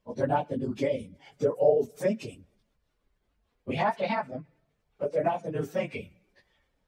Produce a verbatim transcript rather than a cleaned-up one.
Well, they're not the new game. They're old thinking. We have to have them, but they're not the new thinking.